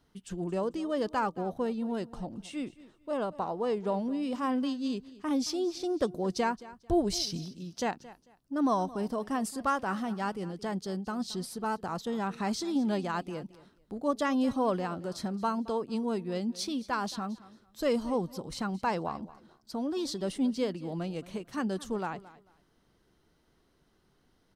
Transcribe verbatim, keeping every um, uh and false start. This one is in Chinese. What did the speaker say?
主流地位的大国会因为恐惧，为了保卫荣誉和利益，和新兴的国家不惜一战。那么回头看斯巴达和雅典的战争，当时斯巴达虽然还是赢了雅典，不过战役后两个城邦都因为元气大伤，最后走向败亡。从历史的训诫里，我们也可以看得出来，